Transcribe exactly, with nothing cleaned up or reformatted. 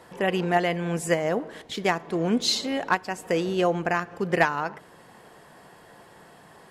intrării mele în muzeu și de atunci această I o îmbrac cu drag.